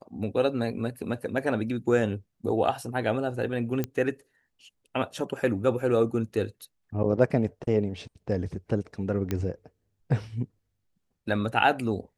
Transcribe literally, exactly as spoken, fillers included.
مجرد ما ما ما ما كان بيجيب جوان، هو احسن حاجه عملها تقريبا الجون التالت. عمل- شاطه حلو، جابه حلو قوي الجون التالت. هو ده كان التاني مش التالت، التالت كان ضربة جزاء. لما تعادلوا